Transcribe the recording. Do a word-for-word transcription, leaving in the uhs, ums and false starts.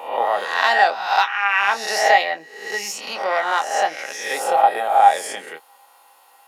I know. I'm just saying. These people are not centrists. They still identify as centrists.